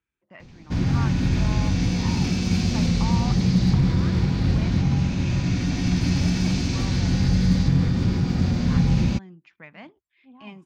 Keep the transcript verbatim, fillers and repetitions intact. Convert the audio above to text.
the adrenal hospital, like all women, masculine driven. Yes. And